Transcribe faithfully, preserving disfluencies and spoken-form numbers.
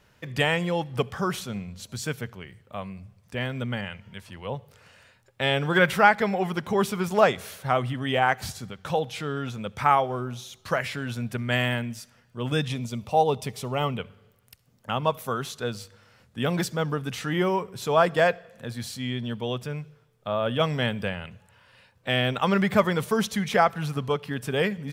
Daniel the person specifically, um, Dan the man, if you will. And we're going to track him over the course of his life, how he reacts to the cultures and the powers, pressures and demands, religions and politics around him. I'm up first as the youngest member of the trio, so I get, as you see in your bulletin, uh, Young Man Dan. And I'm going to be covering the first two chapters of the book here today.